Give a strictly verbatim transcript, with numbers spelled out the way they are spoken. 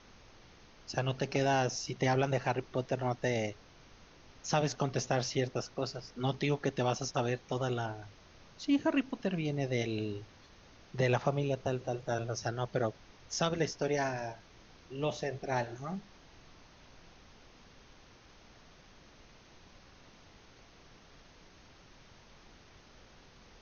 O sea, no te quedas, si te hablan de Harry Potter, no te sabes contestar ciertas cosas. No te digo que te vas a saber toda la... Sí, Harry Potter viene del, de la familia tal, tal, tal, o sea, no, pero sabe la historia, lo central, ¿no?